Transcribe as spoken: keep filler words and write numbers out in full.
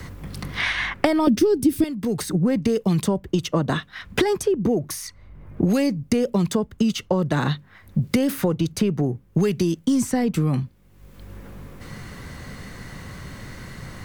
And I draw different books where they on top each other. Plenty books where they on top each other, they for the table, where they inside room.